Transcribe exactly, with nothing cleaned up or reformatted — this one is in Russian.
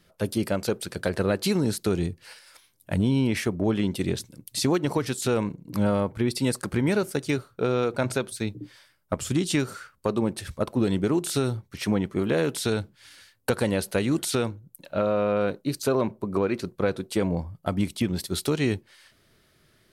такие концепции, как альтернативные истории, они еще более интересны. Сегодня хочется привести несколько примеров таких концепций, обсудить их, подумать, откуда они берутся, почему они появляются, как они остаются, и в целом поговорить вот про эту тему объективность в истории.